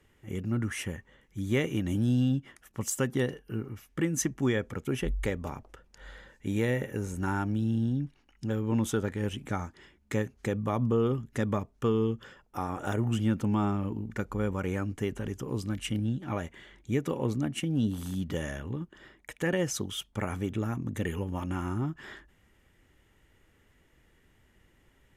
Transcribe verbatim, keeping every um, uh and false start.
jednoduše je i není, v podstatě v principu je, protože kebab je známý, ono se také říká ke, kebab, kebab a, a různě to má takové varianty, tady to označení, ale je to označení jídel, které jsou zpravidla grilovaná.